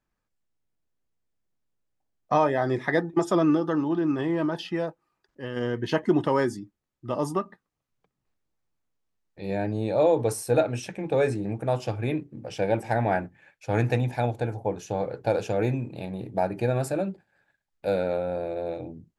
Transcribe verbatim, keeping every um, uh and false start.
اه يعني الحاجات دي مثلا نقدر نقول ان هي ماشيه آه، بشكل متوازي، ده قصدك؟ يعني اه بس لا مش شكل متوازي، يعني ممكن اقعد شهرين ابقى شغال في حاجه معينه، شهرين تانيين في حاجه مختلفه خالص، شهر... تل- شهرين يعني بعد كده مثلا آه